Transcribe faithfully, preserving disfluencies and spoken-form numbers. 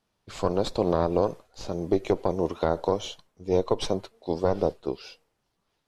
Οι φωνές των άλλων, σαν μπήκε ο Πανουργάκος, διέκοψαν την κουβέντα τους.